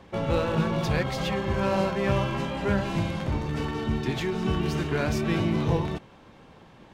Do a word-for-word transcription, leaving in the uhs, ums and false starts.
The texture of your breath, did you lose the grasping hope?